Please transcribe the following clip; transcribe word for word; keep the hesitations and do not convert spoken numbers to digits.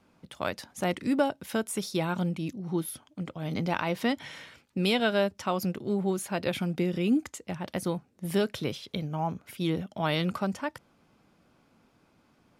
Betreut seit über vierzig Jahren die Uhus und Eulen in der Eifel. Mehrere tausend Uhus hat er schon beringt. Er hat also wirklich enorm viel Eulenkontakt.